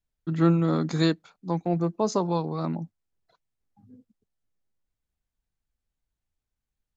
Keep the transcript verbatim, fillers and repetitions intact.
d'une grippe. Donc on ne peut pas savoir vraiment.